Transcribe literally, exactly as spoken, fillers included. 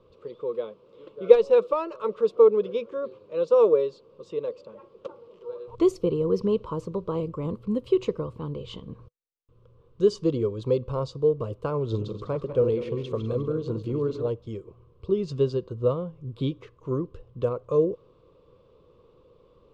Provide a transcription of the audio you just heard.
He's a pretty cool guy. You guys have fun. I'm Chris Bowden with the Geek Group, and as always, we'll see you next time. This video was made possible by a grant from the Future Girl Foundation. This video was made possible by thousands of private donations from members and viewers like you. Please visit the geek group dot org.